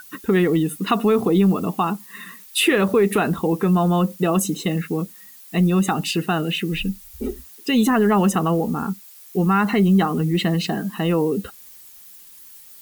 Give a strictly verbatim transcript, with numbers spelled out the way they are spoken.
特别有意思，他不会回应我的话，却会转头跟猫猫聊起天，说哎，你又想吃饭了是不是？这一下就让我想到我妈，我妈她已经养了于闪闪还有